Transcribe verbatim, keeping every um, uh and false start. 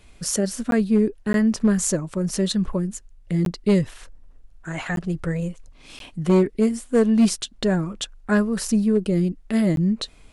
will satisfy you and myself on certain points, and if," I hardly breathed, "there is the least doubt, I will see you again, and